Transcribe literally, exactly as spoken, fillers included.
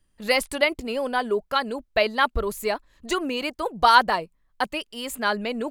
restaurant ਨੇ ਉਨ੍ਹਾਂ ਲੋਕਾਂ ਨੂੰ ਪਹਿਲਾਂ ਪਰੋਸਿਆ ਜੋ ਮੇਰੇ ਤੋਂ ਬਾਅਦ ਆਏ ਅਤੇ ਇਸ ਨਾਲ ਮੈਨੂੰ